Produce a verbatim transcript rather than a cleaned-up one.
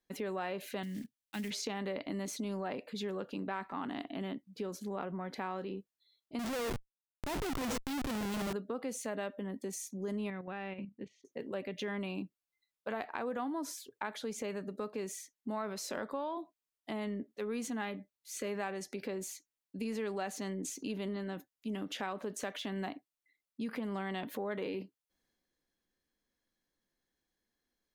with your life and understand it in this new light, because you're looking back on it and it deals with a lot of mortality. And so technically speaking, you know, the book is set up in this linear way, this like a journey. But I, I would almost actually say that the book is more of a circle. And the reason I say that is because these are lessons, even in the, you know, childhood section, that you can learn at forty.